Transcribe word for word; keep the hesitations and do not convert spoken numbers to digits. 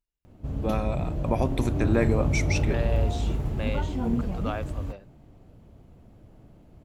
ب- بحطه في التلاجة بقى، مش مشكلة. ماشي ماشي، ممكن تضاعفها فعلا.